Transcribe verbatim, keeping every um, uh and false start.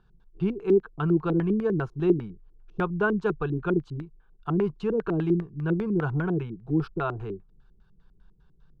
ही एक अनुकरणीय नसलेली, शब्दांच्या पलीकडची आणि चिरकालीन नवीन राहणारी गोष्ट आहे.